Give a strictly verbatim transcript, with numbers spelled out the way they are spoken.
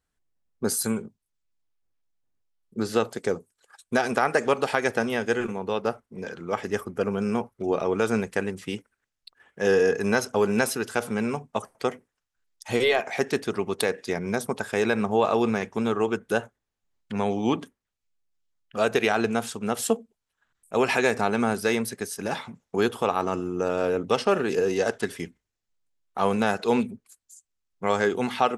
بس م- بالظبط كده. لا، انت عندك برضو حاجة تانية غير الموضوع ده، إن الواحد ياخد باله منه و- او لازم نتكلم فيه. آه، الناس او الناس اللي بتخاف منه اكتر هي حتة الروبوتات. يعني الناس متخيلة ان هو اول ما يكون الروبوت ده موجود وقادر يعلم نفسه بنفسه، اول حاجة يتعلمها ازاي يمسك السلاح ويدخل على ال- البشر ي- يقتل فيهم، او انها تقوم، هو هيقوم حرب